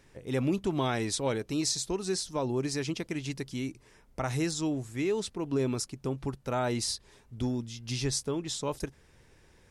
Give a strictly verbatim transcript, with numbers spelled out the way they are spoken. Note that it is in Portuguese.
Ele é muito mais, olha, tem esses, todos esses valores e a gente acredita que para resolver os problemas que estão por trás do, de, de gestão de software,